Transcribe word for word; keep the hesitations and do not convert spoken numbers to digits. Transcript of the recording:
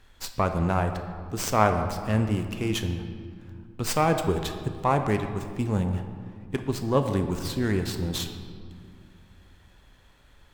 by the night, the silence, and the occasion, besides which it vibrated with feeling. It was lovely with seriousness.